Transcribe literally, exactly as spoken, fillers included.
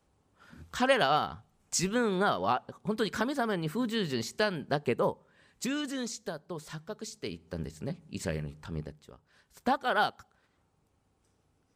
彼らは自分が本当に神様に不従順したんだけど、従順したと錯覚していったんですね、イスラエルの民たちは。だから